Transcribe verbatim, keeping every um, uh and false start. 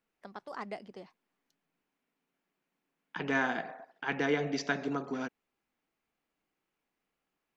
tempat tuh ada gitu ya? Ada ada yang di stadium gua